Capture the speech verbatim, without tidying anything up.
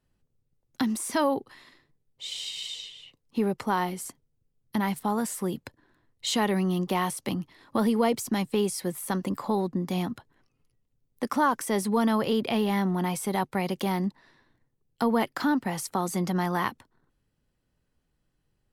I'm so... Shh, he replies, and I fall asleep, shuddering and gasping, while he wipes my face with something cold and damp. The clock says one oh eight a.m. when I sit upright again. A wet compress falls into my lap.